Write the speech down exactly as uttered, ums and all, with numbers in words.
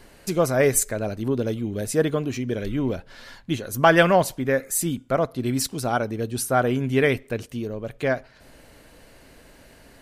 cosa esca dalla tivù della Juve sia riconducibile alla Juve. Dice, sbaglia un ospite? Sì, però ti devi scusare, devi aggiustare in diretta il tiro, perché